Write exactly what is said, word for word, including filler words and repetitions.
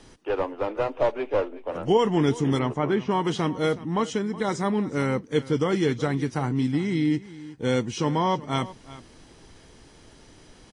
گرامی‌زنده‌ام تبریک عرض می‌کنم. قربونتون برم، فدای شما بشم. ما شنیدیم که از همون ابتدای جنگ تحمیلی شما